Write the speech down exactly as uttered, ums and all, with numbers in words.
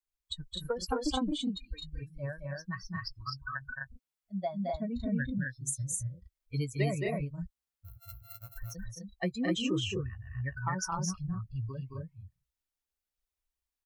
took the first opportunity to bring Wayfarer's mathematics upon her, and then, then turning to Mercury, he said, It is very, very lucky. Present, I do assure you, madam, your cause cannot be able to hand.